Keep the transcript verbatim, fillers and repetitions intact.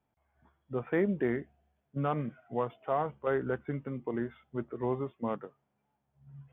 The same day, Nunn was charged by Lexington police with Rose's murder.